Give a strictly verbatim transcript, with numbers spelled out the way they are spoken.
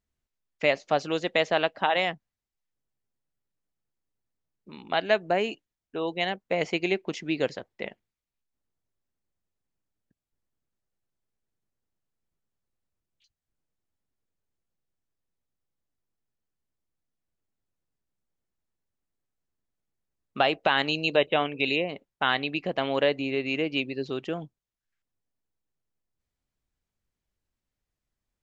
फैस- फसलों से पैसा अलग खा रहे हैं। मतलब भाई, लोग है ना पैसे के लिए कुछ भी कर सकते हैं। भाई पानी नहीं बचा उनके लिए, पानी भी खत्म हो रहा है धीरे धीरे, ये भी तो सोचो।